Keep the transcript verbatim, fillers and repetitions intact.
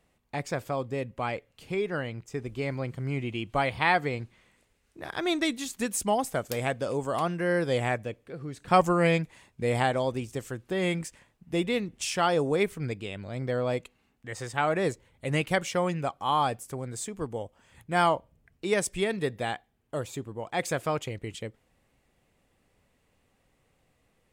X F L did by catering to the gambling community, by having, I mean, they just did small stuff. They had the over-under, they had the who's covering, they had all these different things. They didn't shy away from the gambling. They were like, this is how it is. And they kept showing the odds to win the Super Bowl. Now, E S P N did that, or Super Bowl, X F L championship.